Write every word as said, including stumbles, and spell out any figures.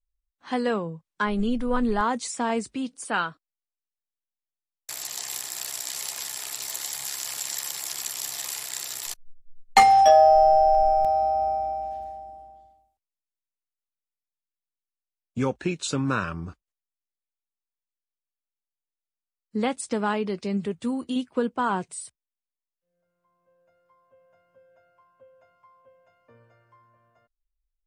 Hello, I need one large size pizza. Your pizza, ma'am. Let's divide it into two equal parts.